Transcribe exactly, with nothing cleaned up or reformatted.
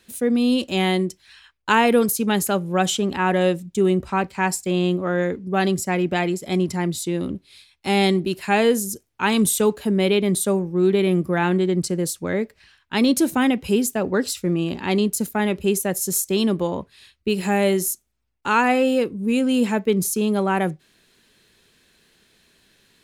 for me. And I don't see myself rushing out of doing podcasting or running Sadie Baddies anytime soon. And because I am so committed and so rooted and grounded into this work, I need to find a pace that works for me. I need to find a pace that's sustainable, because I really have been seeing a lot of